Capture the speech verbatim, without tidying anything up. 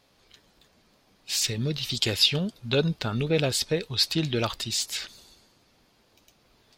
Ces modifications donnent un nouvel aspect au style de l'artiste.